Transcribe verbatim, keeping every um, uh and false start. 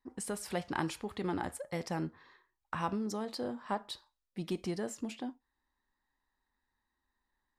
Ist das vielleicht ein Anspruch, den man als Eltern haben sollte, hat? Wie geht dir das, Mushta?